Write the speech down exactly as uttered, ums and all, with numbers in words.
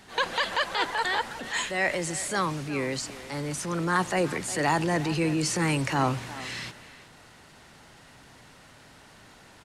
There is a song of yours, and it's one of my favorites that I'd love to hear you sing called